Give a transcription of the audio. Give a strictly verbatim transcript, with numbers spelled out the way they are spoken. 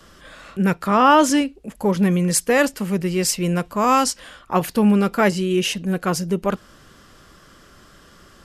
Накази, кожне міністерство видає свій наказ, а в тому наказі є ще накази департаменту.